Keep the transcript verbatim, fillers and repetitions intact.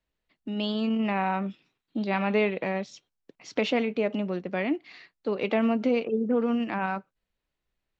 Main যে আমাদের speciality আপনি বলতে পারেন। তো এটার মধ্যে এই ধরুন